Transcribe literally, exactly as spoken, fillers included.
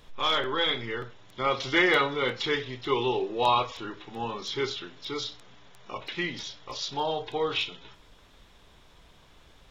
Hi, Ren here. Now today I'm going to take you through a little walkthrough Pomona's history. Just a piece, a small portion